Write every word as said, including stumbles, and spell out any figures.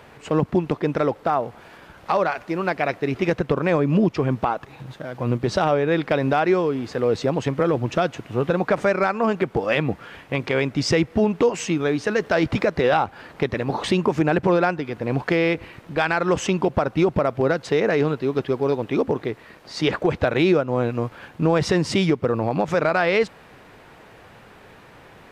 son los puntos que entra al octavo. Ahora, tiene una característica este torneo, hay muchos empates. O sea, cuando empiezas a ver el calendario, y se lo decíamos siempre a los muchachos, nosotros tenemos que aferrarnos en que podemos, en que veintiséis puntos, si revisas la estadística, te da, que tenemos cinco finales por delante y que tenemos que ganar los cinco partidos para poder acceder. Ahí es donde te digo que estoy de acuerdo contigo, porque si es cuesta arriba, no es, no, no es sencillo, pero nos vamos a aferrar a eso.